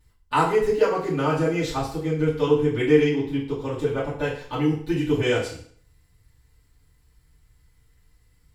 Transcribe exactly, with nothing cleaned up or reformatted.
আগে থেকে আমাকে না জানিয়ে স্বাস্থ্যকেন্দ্রের তরফে বেডের এই অতিরিক্ত খরচের ব্যাপারটায় আমি উত্তেজিত হয়ে আছি।